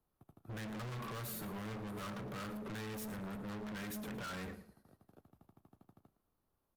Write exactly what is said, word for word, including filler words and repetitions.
They come across the world without a birthplace and with no place to die.